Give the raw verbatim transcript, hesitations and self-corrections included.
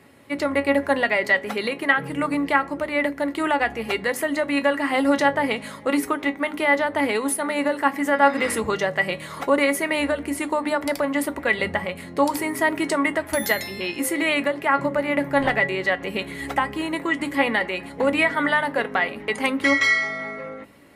ये चमड़े के ढक्कन लगाए जाते हैं। लेकिन आखिर लोग इनकी आंखों पर यह ढक्कन क्यों लगाते हैं? दरअसल जब ईगल घायल हो जाता है और इसको ट्रीटमेंट किया जाता है, उस समय ईगल काफी ज्यादा अग्रेसिव हो जाता है और ऐसे में ईगल किसी को भी अपने पंजों से पकड़ लेता है तो उस इंसान की चमड़ी तक फट जाती है। इसीलिए ईगल की आंखों पर यह ढक्कन लगा दिए जाते हैं ताकि इन्हें कुछ दिखाई ना दे और ये हमला न कर पाए। Thank you.